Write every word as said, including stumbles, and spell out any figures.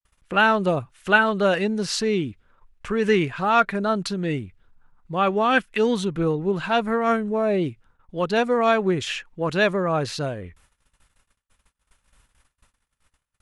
Flounder, flounder in the sea, prithee hearken unto me. My wife Ilsebil will have her own way, whatever I wish, whatever I say.